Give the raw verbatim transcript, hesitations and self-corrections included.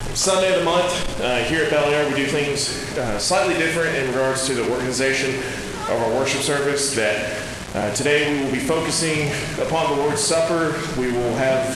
Sunday of the month, uh, here at Bel Air, we do things uh, slightly different in regards to the organization of our worship service. That uh, today we will be focusing upon the Lord's Supper. We will have